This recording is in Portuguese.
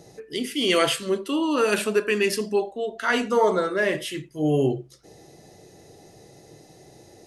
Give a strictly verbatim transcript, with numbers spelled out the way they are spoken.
Enfim, eu acho muito. Eu acho uma dependência um pouco caidona, né? Tipo.